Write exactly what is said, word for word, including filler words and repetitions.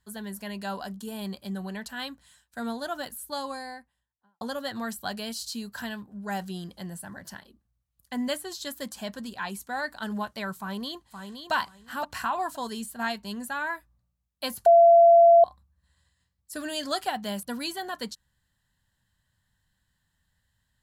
is going to go again in the wintertime from a little bit slower, a little bit more sluggish to kind of revving in the summertime. And this is just the tip of the iceberg on what they're finding. finding but finding. How powerful these five things are, it's powerful. So when we look at this, the reason that the